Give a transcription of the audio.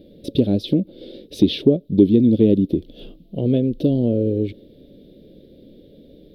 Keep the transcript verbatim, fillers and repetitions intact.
inspiration, ces choix deviennent une réalité. En même temps, euh, je...